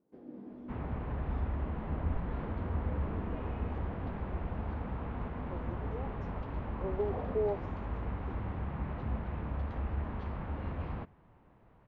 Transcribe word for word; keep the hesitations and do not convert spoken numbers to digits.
Глуховск.